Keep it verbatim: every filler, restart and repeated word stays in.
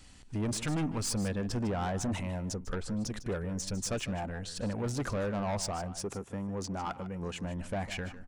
The instrument was submitted to the eyes and hands of persons experienced in such matters, and it was declared on all sides that the thing was not of English manufacture.